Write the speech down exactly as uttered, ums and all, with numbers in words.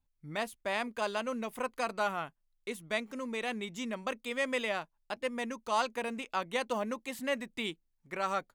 ਮੈਂ ਸਪੈਮ ਕਾਲਾਂ ਨੂੰ ਨਫ਼ਰਤ ਕਰਦਾ ਹਾਂ। ਇਸ ਬੈਂਕ ਨੂੰ ਮੇਰਾ ਨਿੱਜੀ ਨੰਬਰ ਕਿਵੇਂ ਮਿਲਿਆ ਅਤੇ ਮੈਨੂੰ ਕਾਲ ਕਰਨ ਦੀ ਆਗਿਆ ਤੁਹਾਨੂੰ ਕਿਸ ਨੇ ਦਿੱਤੀ? ਗ੍ਰਾਹਕ